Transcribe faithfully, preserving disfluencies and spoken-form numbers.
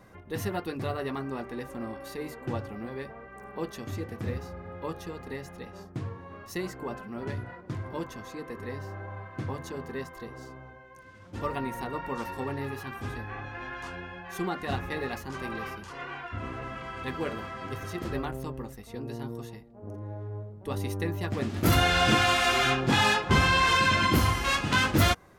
Reserva tu entrada llamando al teléfono seis cuatro nueve, ocho siete tres, ocho tres tres. seis cuatro nueve, ocho siete tres, ocho tres tres. Organizado por los jóvenes de San José. Súmate a la fe de la Santa Iglesia. Recuerda, diecisiete de marzo, procesión de San José. Tu asistencia cuenta.